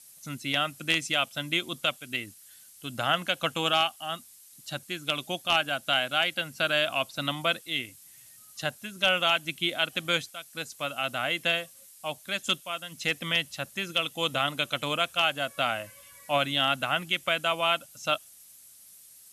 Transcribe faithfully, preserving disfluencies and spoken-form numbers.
शियान प्रदेश या option D Uttar Pradesh. तो धान का कटोरा छत्तीसगढ़ को कहा जाता है। राइट आंसर है ऑप्शन नंबर ए। छत्तीसगढ़ राज्य की अर्थव्यवस्था कृषि पर आधारित है और कृषि उत्पादन क्षेत्र में छत्तीसगढ़ को धान का कटोरा कहा जाता है और यहाँ धान की पैदावार